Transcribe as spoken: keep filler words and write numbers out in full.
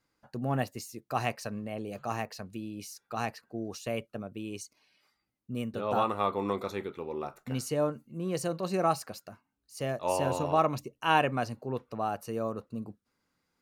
monesti kahdeksan neljä, kahdeksan viisi, kahdeksan kuusi, seitsemän viisi. Niin, tota, joo, vanhaa kunnon kahdeksankymmentäluvun lätkää. Niin, se on, niin ja se on tosi raskasta. Se, se, on, se on varmasti äärimmäisen kuluttavaa, että sä joudut niin kuin